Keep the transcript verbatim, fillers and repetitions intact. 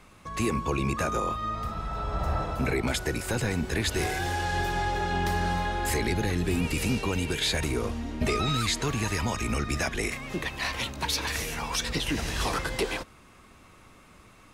Tiempo limitado. Remasterizada en tres D. Celebra el veinticinco aniversario de una historia de amor inolvidable. Ganar el pasaje, Rose, es lo mejor que me...